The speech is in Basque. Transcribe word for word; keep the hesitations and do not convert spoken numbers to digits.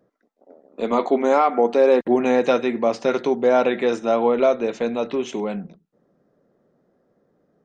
Emakumea botere guneetatik baztertu beharrik ez dagoela defendatu zuen.